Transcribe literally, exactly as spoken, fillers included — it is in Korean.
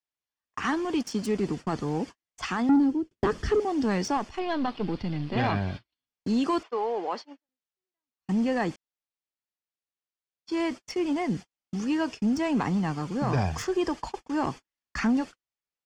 아무리 지지율이 높아도 사 년하고 딱 한 번 더 해서 팔 년밖에 못 했는데요. 네. 이것도 워싱턴 관계가 있 시애틀리는 무기가 굉장히 많이 나가고요. 네. 크기도 컸고요. 강력